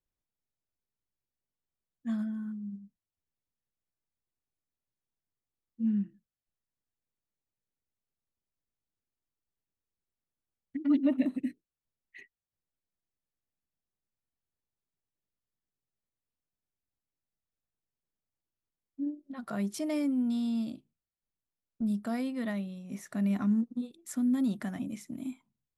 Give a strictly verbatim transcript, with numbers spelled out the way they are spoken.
ああ、うん。んなんか一年ににかいぐらいですかね。あんまりそんなに行かないですね。